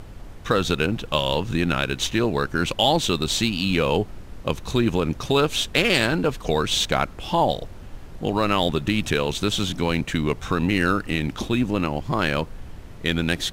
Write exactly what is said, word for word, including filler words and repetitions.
president of the United Steelworkers, also the C E O of Cleveland Cliffs, and, of course, Scott Paul. We'll run all the details. This is going to uh, premiere in Cleveland, Ohio in the next